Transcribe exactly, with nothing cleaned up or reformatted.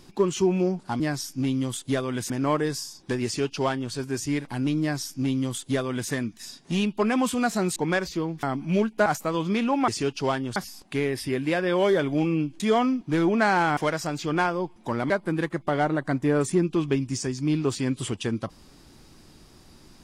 Consumo a niñas, niños y adolescentes menores de dieciocho años, es decir, a niñas, niños y adolescentes. Y imponemos una sanción comercio, una multa hasta dos mil UMAS, dieciocho años, que si el día de hoy algún acción de una fuera sancionado con la multa, tendría que pagar la cantidad de doscientos veintiséis mil doscientos ochenta.